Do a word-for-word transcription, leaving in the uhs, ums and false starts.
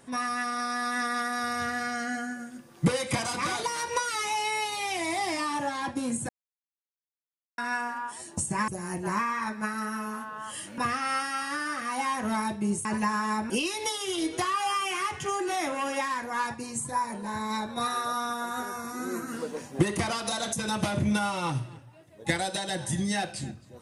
Salama ma ya Rabbi salam ini daya ya tuleo ya Rabbi salama be karada la tena barna karada la dinyatu